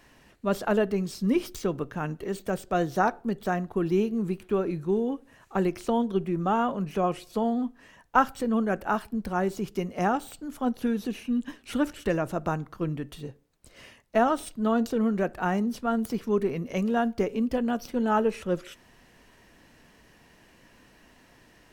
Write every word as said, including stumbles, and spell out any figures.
Was allerdings nicht so bekannt ist, dass Balzac mit seinen Kollegen Victor Hugo, Alexandre Dumas und Georges Sand achtzehnhundertachtunddreißig den ersten französischen Schriftstellerverband gründete. Erst neunzehnhunderteinundzwanzig wurde in England der Internationale Schriftsteller